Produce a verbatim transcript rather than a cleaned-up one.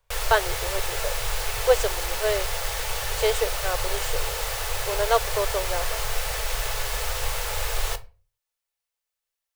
伴侣就会觉得，为什么你会先选他，不是选我？我难道不够重要吗？